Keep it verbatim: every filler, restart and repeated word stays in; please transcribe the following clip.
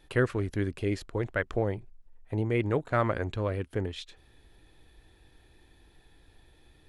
carefully through the case point by point, and he made no comment until I had finished.